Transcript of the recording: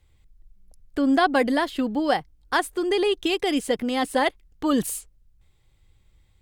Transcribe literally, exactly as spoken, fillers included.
तुं'दा बडला शुभ होऐ। अस तुं'दे लेई केह् करी सकने आं, सर? पुलस